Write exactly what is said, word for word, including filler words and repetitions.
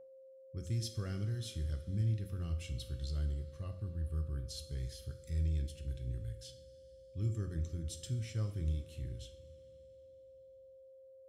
With these parameters, you have many different options for designing a proper reverberant space for any instrument in your mix. Blueverb includes two shelving E Qs.